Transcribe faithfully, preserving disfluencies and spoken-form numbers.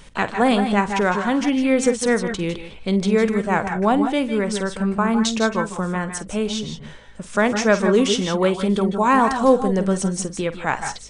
At length, after a hundred years of servitude, endured without one vigorous or combined struggle for emancipation, the French Revolution awakened a wild hope in the bosoms of the oppressed.